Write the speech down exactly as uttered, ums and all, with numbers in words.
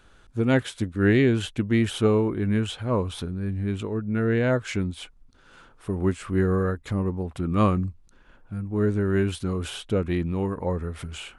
The next degree is to be so in his house and in his ordinary actions, for which we are accountable to none, and where there is no study nor artifice.